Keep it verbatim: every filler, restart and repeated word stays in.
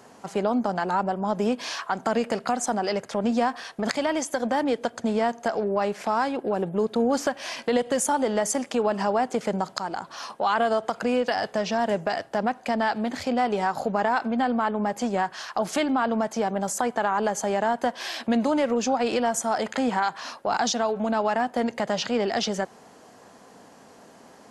في لندن العام الماضي عن طريق القرصنة الإلكترونية من خلال استخدام تقنيات واي فاي والبلوتوث للاتصال اللاسلكي والهواتف النقالة. وعرض التقرير تجارب تمكن من خلالها خبراء من المعلوماتية أو في المعلوماتية من السيطرة على سيارات من دون الرجوع إلى سائقيها، وأجروا مناورات كتشغيل الأجهزة